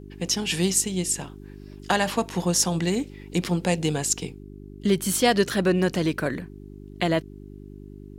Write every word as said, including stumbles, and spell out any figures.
Et tiens, je vais essayer ça. À la fois pour ressembler et pour ne pas être démasquée. Laetitia a de très bonnes notes à l'école. Elle a